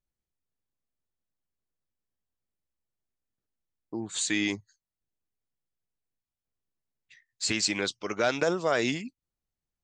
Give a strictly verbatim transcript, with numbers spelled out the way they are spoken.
Uf, sí. Sí, si no es por Gandalf ahí,